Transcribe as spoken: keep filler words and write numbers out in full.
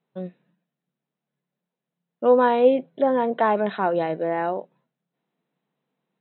อืม รู้ไหม เรื่องนั้นกลายเป็นข่าวใหญ่ไปแล้ว